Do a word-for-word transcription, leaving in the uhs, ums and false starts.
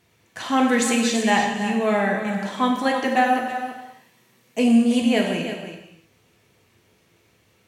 conversation that you are in conflict about, immediately